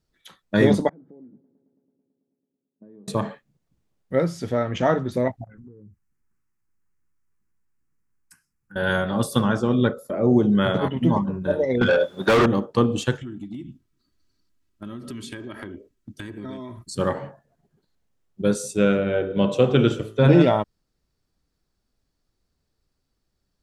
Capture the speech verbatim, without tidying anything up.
اللي هو ايوه صباح الفل. ايوه صح. بس فمش عارف بصراحه. آه، انا اصلا عايز اقول لك في اول انت ما كنت بتقول اعلنوا كنت عن بتتابع ايه؟ ال- دوري الابطال بشكله الجديد، انا قلت مش هيبقى حلو، قلت هيبقى بايخ اه. بصراحه. بس آه، الماتشات اللي ليه شفتها، يا عم؟